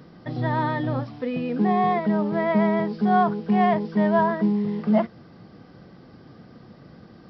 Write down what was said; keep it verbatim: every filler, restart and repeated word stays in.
Ya los primeros besos que se van.